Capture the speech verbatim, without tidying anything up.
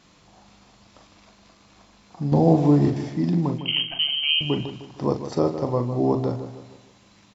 новые фильмы двадцатого года